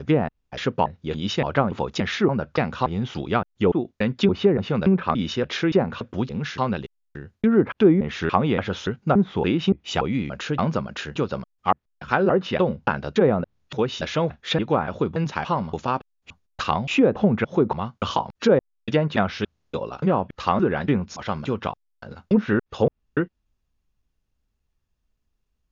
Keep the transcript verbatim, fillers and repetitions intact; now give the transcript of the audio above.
变是保也一线保障否健适当的健康因素要有度人就些人性的经常一些吃健康不营食的零食，日常对于饮食行业是是那随心小欲吃想怎么吃就怎么，而孩子而且动感的这样的活习生活习惯会身材胖吗？不发糖血控制会吗？好，这时间这样是有了尿糖自然病早上就找人了，同时同时